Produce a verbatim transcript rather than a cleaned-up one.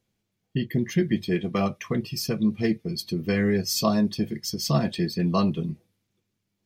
He contributed about twenty-seven papers to various scientific societies in London.